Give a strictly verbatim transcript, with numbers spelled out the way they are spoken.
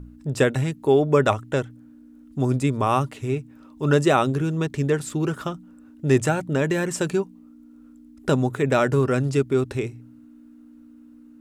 जॾहिं को बि डाक्टर मुंहिंजी माउ खे उन जे आङिरियुनि में थींदड़ सूर खां निजात न ॾियारे सघियो, त मूंखे ॾाढो रंज पियो थिए।